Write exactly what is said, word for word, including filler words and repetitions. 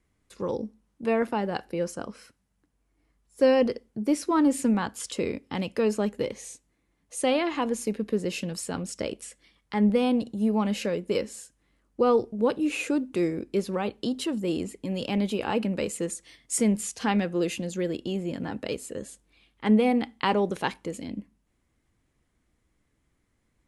rule. Verify that for yourself. Third, this one is some maths too, and it goes like this. Say I have a superposition of some states, and then you want to show this. Well, what you should do is write each of these in the energy eigenbasis, since time evolution is really easy on that basis, and then add all the factors in.